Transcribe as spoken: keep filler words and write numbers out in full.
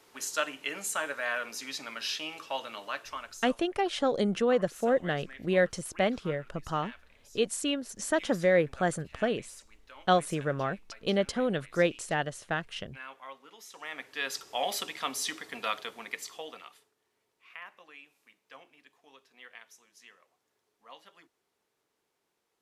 We study inside of atoms using a machine called an electron accelerator. I think I shall enjoy the fortnight we are to spend here, Papa. It seems such a very pleasant place, Elsie remarked, in a tone of great satisfaction. Now, our little ceramic disc also becomes superconductive when it gets cold enough. Happily, we don't need to cool it to near absolute zero. Relatively